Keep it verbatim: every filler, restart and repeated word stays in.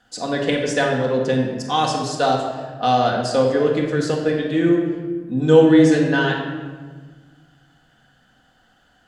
It's on their campus down in Littleton. It's awesome stuff. Uh, and so if you're looking for something to do, no reason not